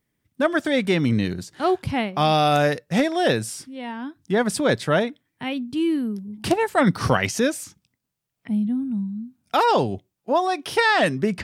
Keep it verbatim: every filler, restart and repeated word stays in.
Number three, gaming news. Okay. Uh, hey, Liz. Yeah? You have a Switch, right? I do. Can it run Crysis? I don't know. Oh, well, it can, because